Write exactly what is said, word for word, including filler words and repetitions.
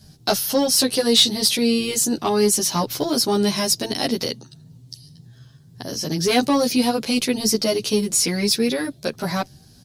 A full circulation history isn't always as helpful as one that has been edited. As an example, if you have a patron who's a dedicated series reader, but perhaps